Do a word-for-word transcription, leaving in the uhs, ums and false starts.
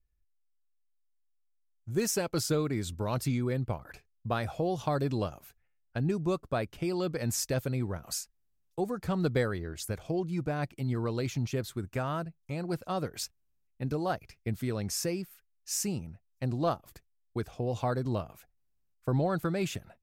This episode is brought to you in part by Wholehearted Love, a new book by Caleb and Stephanie Rouse. Overcome the barriers that hold you back in your relationships with God and with others, and delight in feeling safe, seen, and loved with Wholehearted Love. For more information,